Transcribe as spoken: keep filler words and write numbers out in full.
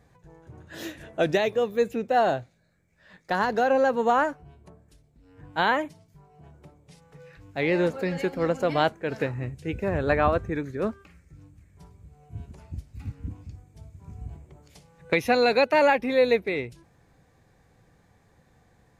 अब जाए कब पे सुता कहाँ घर हला बाबा आए आइए दोस्तों इनसे थोड़ा सा बात करते हैं ठीक है लगावत ही रुक जो कैसा लगा था लाठी ले ले पे